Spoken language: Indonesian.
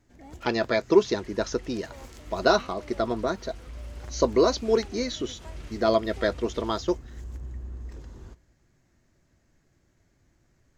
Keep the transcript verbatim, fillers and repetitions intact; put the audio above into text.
Hanya Petrus yang tidak setia. Padahal kita membaca sebelas murid Yesus, di dalamnya Petrus termasuk,